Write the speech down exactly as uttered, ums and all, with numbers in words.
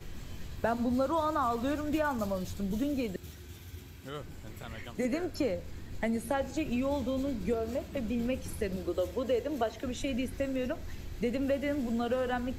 Ben bunları o an ağlıyorum diye anlamamıştım. Bugün geldim. Dedim ki hani sadece iyi olduğunu görmek ve bilmek istedim bu da. Bu dedim, başka bir şey de istemiyorum. Dedim ve dedim bunları öğrenmek